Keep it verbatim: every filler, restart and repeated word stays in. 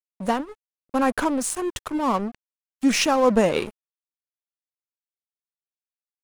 Then, when I condescend to command, you shall obey."